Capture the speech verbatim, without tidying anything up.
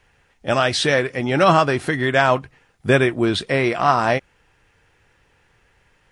And I said, and you know how they figured out that it was A I?